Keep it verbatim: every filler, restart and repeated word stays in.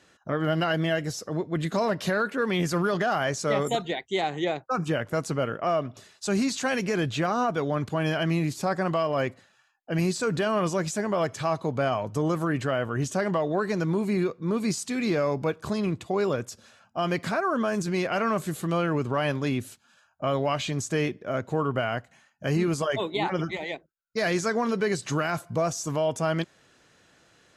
I mean, I guess, would you call him a character? I mean, he's a real guy. So yeah, subject. Yeah. Yeah. Subject. That's a better. Um, so he's trying to get a job at one point. I mean, he's talking about like, I mean, he's so down. It was like, he's talking about like Taco Bell, delivery driver. He's talking about working the movie, movie studio, but cleaning toilets. Um, it kind of reminds me, I don't know if you're familiar with Ryan Leaf, uh, Washington State uh, quarterback. Uh, he was like, oh, yeah, one of the, yeah, yeah. Yeah. He's like one of the biggest draft busts of all time. And